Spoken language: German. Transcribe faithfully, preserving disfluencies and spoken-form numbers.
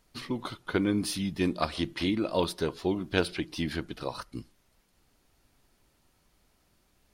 Im Rundflug können Sie den Archipel aus der Vogelperspektive betrachten.